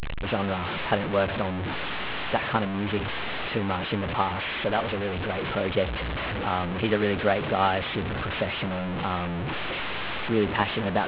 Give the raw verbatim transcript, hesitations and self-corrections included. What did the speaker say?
genre. I hadn't worked on that kind of music too much in the past, so that was a really great project. Um, he's a really great guy, super professional, um, really passionate about